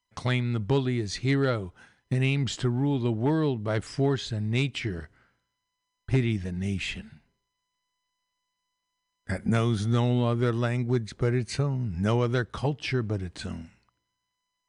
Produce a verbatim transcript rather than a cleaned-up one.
claim the bully as hero and aims to rule the world by force and nature. Pity the nation that knows no other language but its own, no other culture but its own.